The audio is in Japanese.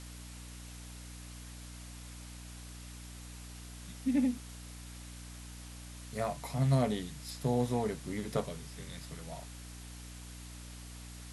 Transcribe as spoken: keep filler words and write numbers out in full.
いや、かなり想像力豊かですよね、それは。